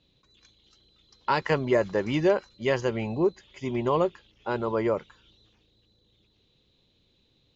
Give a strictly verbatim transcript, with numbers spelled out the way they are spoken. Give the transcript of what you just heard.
Ha canviat de vida i ha esdevingut criminòleg a Nova York.